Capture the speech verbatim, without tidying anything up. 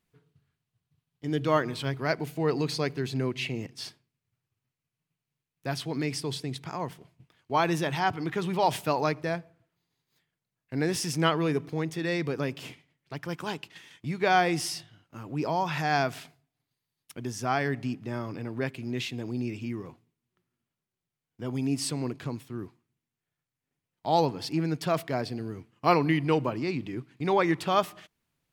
in the darkness, right? Right before it looks like there's no chance. That's what makes those things powerful. Why does that happen? Because we've all felt like that. And this is not really the point today, but like, like, like, like, you guys, uh, we all have a desire deep down and a recognition that we need a hero, that we need someone to come through. All of us, even the tough guys in the room. I don't need nobody. Yeah, you do. You know why you're tough?